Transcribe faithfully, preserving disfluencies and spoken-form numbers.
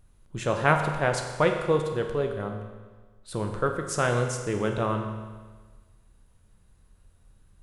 We shall have to pass quite close to their playground. So in perfect silence they went on.